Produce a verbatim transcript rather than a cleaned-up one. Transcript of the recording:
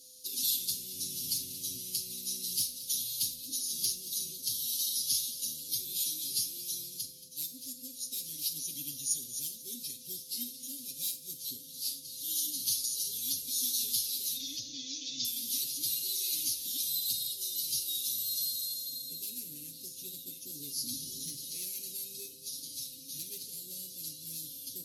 Avrupa Popstar yarışması birincisi Ozan önce topçu sonra da popçu olmuş. E derler ya, ya popçu ya da popçu olacaksın. E yani ben de demek ki Allah'ın tarafından